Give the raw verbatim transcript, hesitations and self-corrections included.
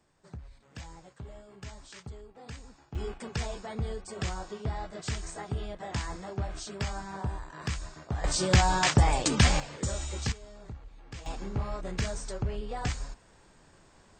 Got a clue what you're doing. You can play brand new to all the other chicks out here, but I know what you are, what you are, baby. Look at you, getting more than just a re-up.